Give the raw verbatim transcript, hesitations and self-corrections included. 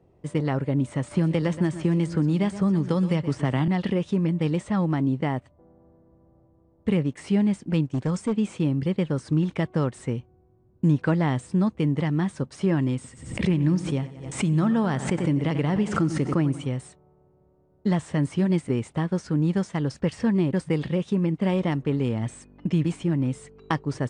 Desde la Organización de las Naciones Unidas ONU, donde acusarán al régimen de lesa humanidad. Predicciones veintidós de diciembre de dos mil catorce. Nicolás no tendrá más opciones. Renuncia. Si no lo hace, tendrá graves consecuencias. Las sanciones de Estados Unidos a los personeros del régimen traerán peleas, divisiones, acusaciones.